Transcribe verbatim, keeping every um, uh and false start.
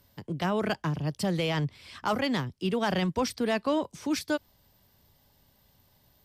gaur arratsaldean. Aurrena, hirugarren posturako Fusto